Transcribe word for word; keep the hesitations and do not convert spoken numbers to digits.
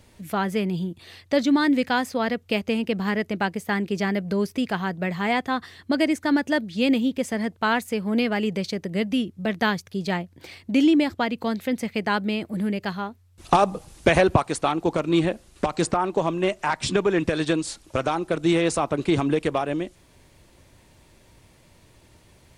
वाज़ेह नहीं। तर्जुमान विकास वारब कहते हैं कि भारत ने पाकिस्तान की जानिब दोस्ती का हाथ बढ़ाया था, मगर इसका मतलब ये नहीं कि सरहद पार से होने वाली दहशतगर्दी बर्दाश्त की जाए। दिल्ली में अखबारी कॉन्फ्रेंस से खिताब में उन्होंने कहा, अब पहल पाकिस्तान को करनी है। पाकिस्तान को हमने एक्शनेबल इंटेलिजेंस प्रदान कर दी है इस आतंकी हमले के बारे में।